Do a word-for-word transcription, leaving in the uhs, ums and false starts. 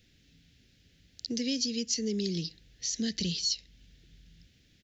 Две девицы на мели. Смотреть.